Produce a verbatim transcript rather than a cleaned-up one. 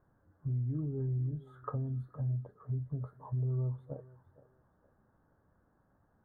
View reviews, comments and ratings on their website.